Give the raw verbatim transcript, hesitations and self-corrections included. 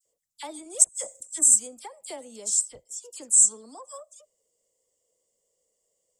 Allen-is ttezzin tamtaryact, tikkelt ẓelmeḍ.